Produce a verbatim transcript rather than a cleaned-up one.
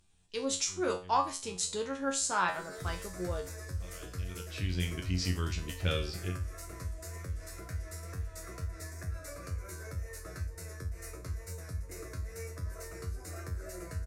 It was true. Augustine stood at her side on a plank of wood. I ended up choosing the P C version because it...